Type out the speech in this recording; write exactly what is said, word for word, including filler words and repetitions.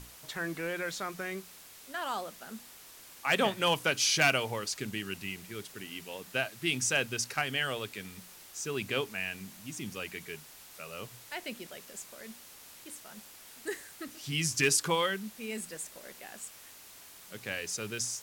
turn good or something? Not all of them. I don't know if that Shadow Horse can be redeemed. He looks pretty evil. That being said, this Chimera-looking silly goat man, he seems like a good fellow. I think you'd like Discord. He's fun. He's Discord? He is Discord, yes. Okay, so this